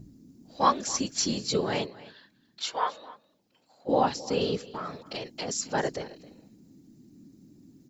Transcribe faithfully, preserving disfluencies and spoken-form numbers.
Huang Shiqi joined Chuang Hua Sei Fang and S. Vardhan.